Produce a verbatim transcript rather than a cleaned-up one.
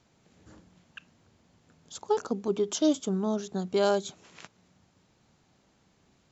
сколько будет шесть умножить на пять